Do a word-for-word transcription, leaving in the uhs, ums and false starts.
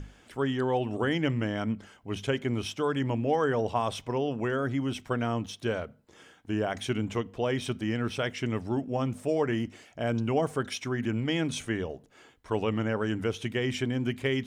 Three-year-old Raina Man was taken to Sturdy Memorial Hospital, where he was pronounced dead. The accident took place at the intersection of Route one forty and Norfolk Street in Mansfield. Preliminary investigation indicates